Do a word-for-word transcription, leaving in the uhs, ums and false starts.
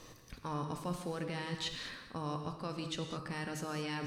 a, a faforgács, a, a kavicsok akár az aljában,